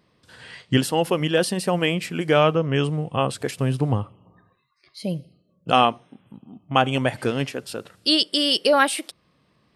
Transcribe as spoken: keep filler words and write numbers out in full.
E eles são uma família essencialmente ligada mesmo às questões do mar. Sim. A marinha mercante, etcétera. E, e eu acho que